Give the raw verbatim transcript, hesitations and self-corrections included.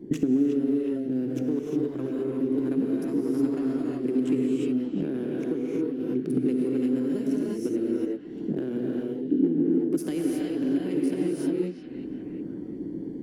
Конечно, мы в школах проводим работу, привлечение школьников поступления в эн эл эл, постоянно